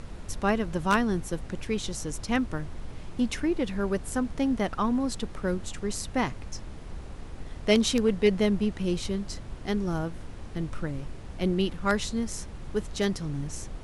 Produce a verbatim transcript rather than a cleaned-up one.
In spite of the violence of Patricius's temper, he treated her with something that almost approached respect. Then she would bid them be patient and love and pray, and meet harshness with gentleness